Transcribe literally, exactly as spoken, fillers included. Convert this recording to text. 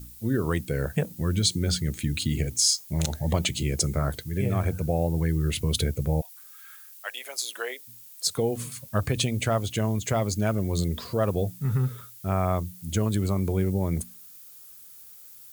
We were right there. Yep. We're just missing a few key hits. Well, a bunch of key hits, in fact. We did yeah. not hit the ball the way we were supposed to hit the ball. Our defense was great. Scove, our pitching, Travis Jones, Travis Nevin was incredible. Mm-hmm. Uh, Jonesy was unbelievable. And